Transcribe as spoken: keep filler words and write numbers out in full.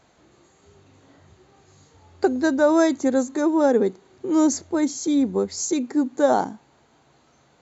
тогда давайте разговаривать на спасибо всегда